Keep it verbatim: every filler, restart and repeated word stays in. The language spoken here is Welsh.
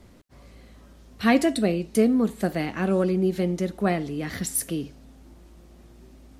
Paid â dweud dim wrtho fe ar ôl i ni fynd i'r gwely a chysgu.